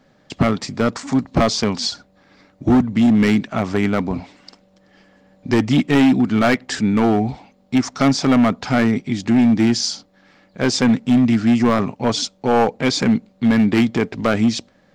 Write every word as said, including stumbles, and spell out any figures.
that food parcels would be made available. The D A would like to know if Councillor Mathai is doing this as an individual or, or as a mandated by his